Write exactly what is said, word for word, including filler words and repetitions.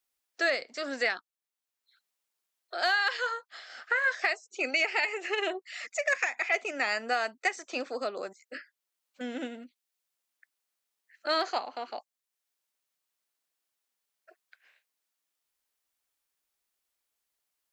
对，就是这样。啊啊，还是挺厉害的，这个还还挺难的，但是挺符合逻辑的。嗯嗯，好好好。